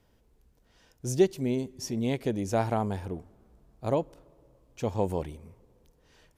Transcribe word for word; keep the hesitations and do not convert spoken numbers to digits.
S deťmi si niekedy zahráme hru. Rob, čo hovorím.